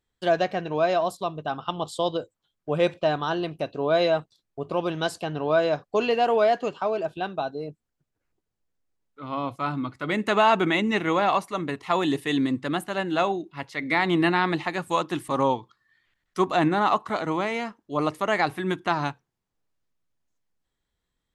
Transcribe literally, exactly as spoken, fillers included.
الأزرق ده كان رواية أصلا بتاع محمد صادق. وهيبتا يا معلم كانت رواية. وتراب الماس كان رواية، كل ده روايات وتحول أفلام بعدين. اه فاهمك. طب انت بقى بما ان الرواية اصلا بتتحول لفيلم، انت مثلا لو هتشجعني ان انا اعمل حاجة في وقت الفراغ، تبقى ان انا اقرأ رواية ولا اتفرج على الفيلم بتاعها؟